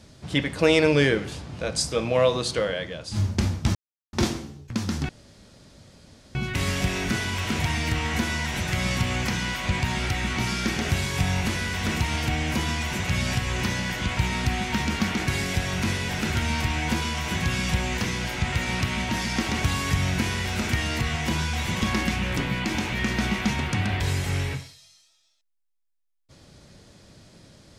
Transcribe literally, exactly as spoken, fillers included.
Keep it clean and lubed. That's the moral of the story, I guess.